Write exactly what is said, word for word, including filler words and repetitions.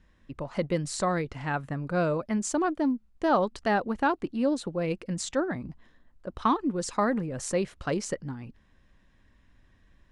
People had been sorry to have them go, and some of them felt that without the eels awake and stirring, the pond was hardly a safe place at night.